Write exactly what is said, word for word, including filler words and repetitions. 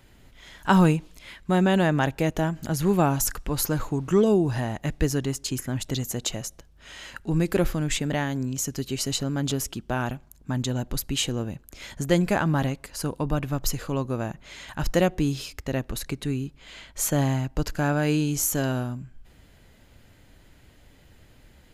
Ahoj, moje jméno je Markéta a zvu vás k poslechu dlouhé epizody s číslem čtyřicet šest. U mikrofonu šimrání se totiž sešel manželský pár, manželé Pospíšilovi. Zdeňka a Marek jsou oba dva psychologové a v terapiích, které poskytují, se potkávají s